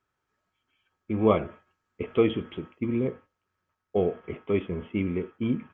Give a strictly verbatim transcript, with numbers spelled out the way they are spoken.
Igual, estoy susceptible o estoy sensible y